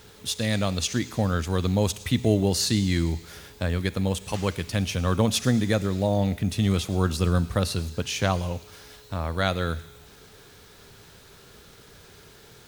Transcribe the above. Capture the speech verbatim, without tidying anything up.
stand on the street corners where the most people will see you. Uh, you'll get the most public attention. Or don't string together long, continuous words that are impressive but shallow. Uh, rather,